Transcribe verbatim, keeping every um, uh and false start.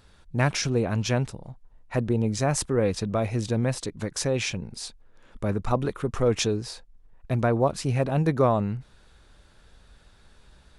naturally ungentle, had been exasperated by his domestic vexations, by the public reproaches, and by what he had undergone.